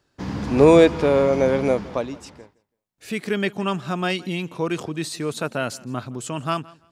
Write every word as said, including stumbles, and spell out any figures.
Ну, это, наверное, политика. فکر میکنم همه این کاری خودی سیاست است. محبوسان هم